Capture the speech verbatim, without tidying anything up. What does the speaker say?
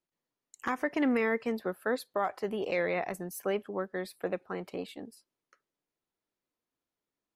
African Americans were first brought to the area as enslaved workers for the plantations.